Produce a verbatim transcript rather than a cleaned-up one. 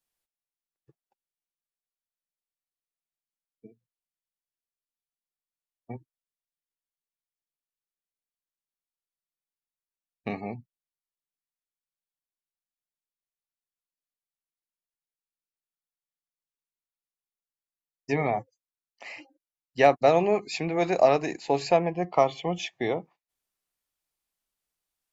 Hı hı. Değil mi? Ya ben onu şimdi böyle arada sosyal medyada karşıma çıkıyor.